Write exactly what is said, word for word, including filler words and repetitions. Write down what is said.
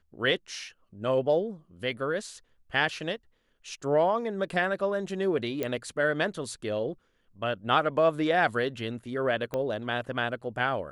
Rich, noble, vigorous, passionate, strong in mechanical ingenuity and experimental skill, but not above the average in theoretical and mathematical power.